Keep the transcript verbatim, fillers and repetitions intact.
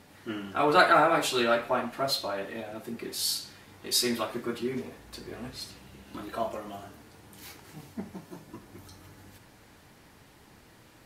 Mm. I was I'm actually like quite impressed by it. Yeah, I think it's it seems like a good unit, to be honest. And you can't put them on.